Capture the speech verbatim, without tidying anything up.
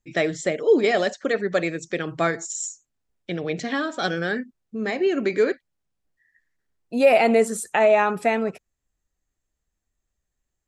they said, oh, yeah, let's put everybody that's been on boats in a winter house. I don't know. Maybe it'll be good. Yeah, and there's a, a um, family